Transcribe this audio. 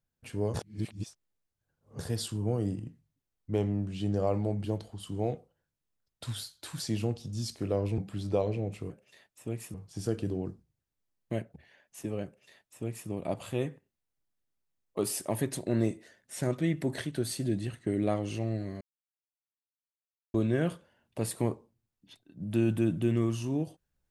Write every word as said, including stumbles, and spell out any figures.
tu vois. Très souvent, et même généralement bien trop souvent, tous, tous ces gens qui disent que l'argent a plus d'argent, tu vois. C'est vrai que c'est C'est ça qui est drôle. ouais, c'est vrai. C'est vrai que c'est drôle. Après, euh, c'est- en fait, on est c'est un peu hypocrite aussi de dire que l'argent euh, bonheur parce que de, de, de nos jours